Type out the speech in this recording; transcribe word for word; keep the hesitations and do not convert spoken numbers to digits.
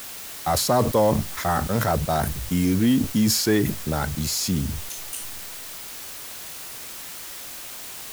asatọ ha nhata iri ise na isii.